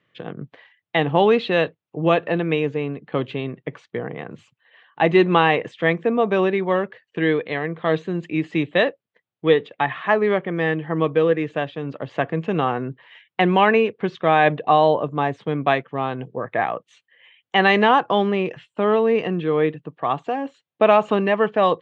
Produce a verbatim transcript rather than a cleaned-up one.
And holy shit, what an amazing coaching experience. I did my strength and mobility work through Erin Carson's E C Fit, which I highly recommend. Her mobility sessions are second to none. And Marnie prescribed all of my swim, bike, run workouts. And I not only thoroughly enjoyed the process, but also never felt